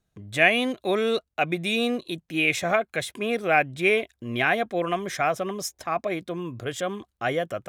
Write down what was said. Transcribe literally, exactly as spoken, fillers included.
ज़ैन् उल् अबिदीन् इत्येषः कश्मीर् राज्ये न्यायपूर्णं शासनं स्थापयितुं भृशम् अयतत।